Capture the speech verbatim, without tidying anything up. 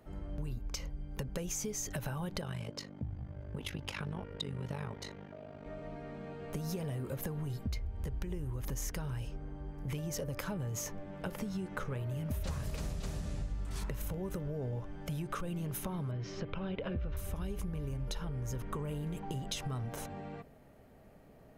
Wheat, the basis of our diet, which we cannot do without. The yellow of the wheat, the blue of the sky. These are the colours of the Ukrainian flag. Before the war, the Ukrainian farmers supplied over five million tons of grain each month.